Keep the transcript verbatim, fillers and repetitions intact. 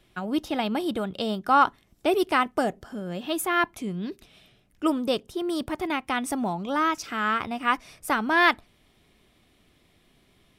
วิทยาลัยมหิดลเองก็ได้มีการเปิดเผยให้ทราบถึงกลุ่มเด็กที่มีพัฒนาการสมองล่าช้านะคะสามารถ